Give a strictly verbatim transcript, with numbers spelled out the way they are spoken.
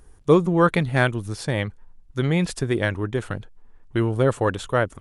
Though the work in hand was the same, the means to the end were different. We will therefore describe them.